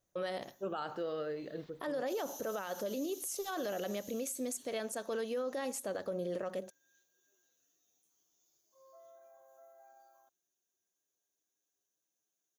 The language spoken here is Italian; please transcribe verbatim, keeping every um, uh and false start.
Come... Provato in questo Allora, io ho provato all'inizio, allora la mia primissima esperienza con lo yoga è stata con il Rocket